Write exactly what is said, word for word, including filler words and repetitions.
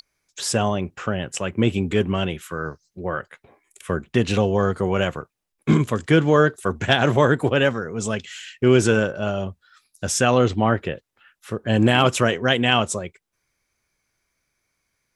selling prints, like making good money for work, for digital work or whatever, for good work, for bad work, whatever. It was like, it was a, a, a seller's market for, and now it's right, right now it's like